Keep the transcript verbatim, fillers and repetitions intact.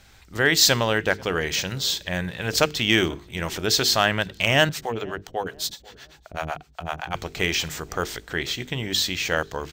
Very similar declarations, and, and it's up to you, you know, for this assignment and for the reports uh, uh, application for Perfect Crease. You can use C Sharp or